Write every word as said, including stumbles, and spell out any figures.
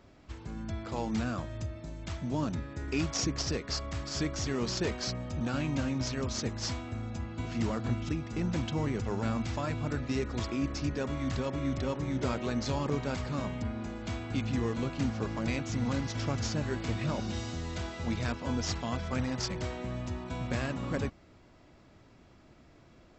Call now. one eight six six, six zero six, nine nine zero six. View our complete inventory of around five hundred vehicles at w w w dot lenz auto dot com. If you are looking for financing, Lenz Truck Center can help. We have on-the-spot financing, bad credit